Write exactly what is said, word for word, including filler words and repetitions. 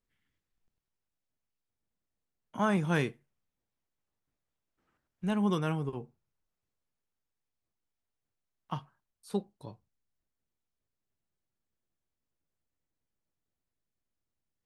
はいはい。なるほど、なるほど。あ、そっか。